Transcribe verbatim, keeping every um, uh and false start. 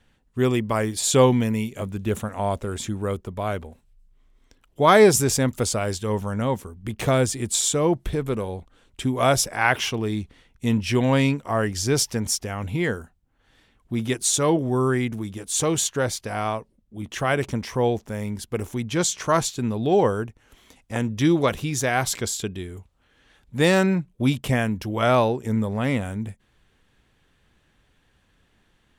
really by so many of the different authors who wrote the Bible. Why is this emphasized over and over? Because it's so pivotal to us actually enjoying our existence down here. We get so worried, we get so stressed out, we try to control things, but if we just trust in the Lord and do what He's asked us to do, then we can dwell in the land.